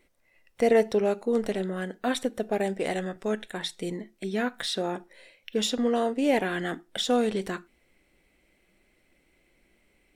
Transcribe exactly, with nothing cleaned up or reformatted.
Tervetuloa kuuntelemaan Astetta parempi elämä podcastin jaksoa, jossa mulla on vieraana Soilita.